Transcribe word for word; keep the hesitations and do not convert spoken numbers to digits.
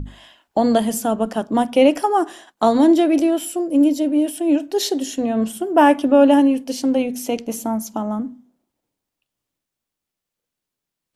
Onu da hesaba katmak gerek ama Almanca biliyorsun, İngilizce biliyorsun, yurt dışı düşünüyor musun? Belki böyle hani yurt dışında yüksek lisans falan.